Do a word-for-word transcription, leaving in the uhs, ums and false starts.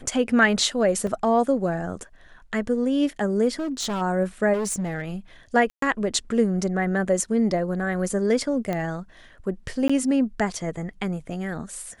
Take my choice of all the world. I believe a little jar of rosemary, like that which bloomed in my mother's window when I was a little girl, would please me better than anything else.